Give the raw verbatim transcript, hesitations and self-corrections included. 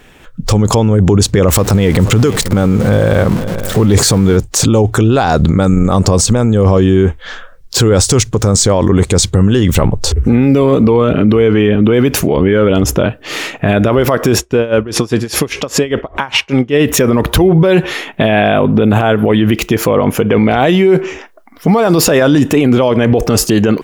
Tommy Conway borde spela för att han är egen produkt, men eh, och liksom du vet, local lad, men Antoine Semenyo har ju, tror jag, störst potential att lyckas i Premier League framåt. Mm, då, då, då, är vi, då är vi två, vi är överens där. Eh, det här var ju faktiskt eh, Bristol Citys första seger på Ashton Gate sedan oktober. Eh, och den här var ju viktig för dem, för de är ju, får man ändå säga, lite indragna i bottenstriden.